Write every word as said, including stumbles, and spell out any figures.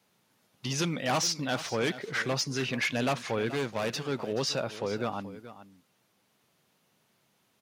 Diesem ersten Erfolg schlossen sich in schneller Folge weitere große Erfolge an.